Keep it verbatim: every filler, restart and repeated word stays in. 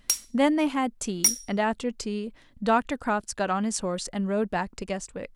Then they had tea, and after tea, Doctor Crofts got on his horse and rode back to Guestwick.